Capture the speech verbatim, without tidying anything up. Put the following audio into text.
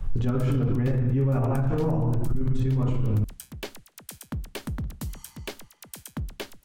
The junction of Grant and U L, after all, had proved too much for them.